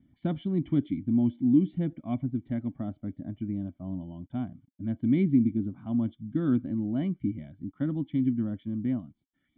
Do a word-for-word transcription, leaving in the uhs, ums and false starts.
Exceptionally twitchy, the most loose-hipped offensive tackle prospect to enter the N F L in a long time. And that's amazing because of how much girth and length he has. Incredible change of direction and balance.